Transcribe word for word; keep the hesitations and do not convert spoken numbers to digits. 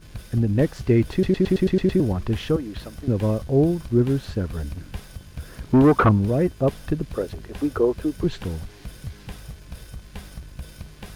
And the next day, too, too, too, too, too, too, want to show you something of our old River Severn. We will come right up to the present if we go through Bristol.